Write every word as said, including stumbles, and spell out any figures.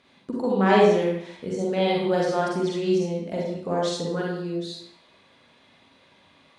Hugo Meisner is a man who has lost his reason as regards to money use.